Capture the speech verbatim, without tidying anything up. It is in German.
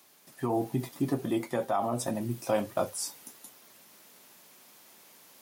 Für Büromitglieder belegte er damals einen mittleren Platz.